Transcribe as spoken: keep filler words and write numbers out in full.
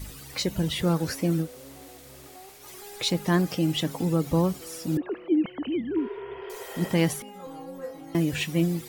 כשפלשו הרוסים, כשטנקים שקעו בבוץ, וטייסים היושבים